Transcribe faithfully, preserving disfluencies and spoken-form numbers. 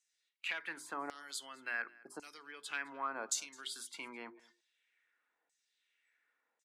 Captain Sonar is one that, it's another real-time one, a team versus team game.